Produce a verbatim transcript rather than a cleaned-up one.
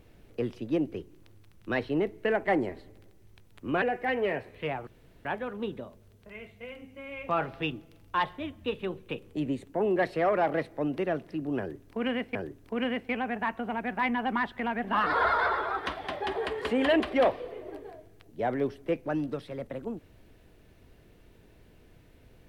El siguiente. Machinet Pelacañas. Malacañas. Se habrá dormido. Presente. Por fin. Acérquese usted. Y dispóngase ahora a responder al tribunal. Juro decir, juro decir la verdad, toda la verdad y nada más que la verdad. ¡Silencio! Y hable usted cuando se le pregunte.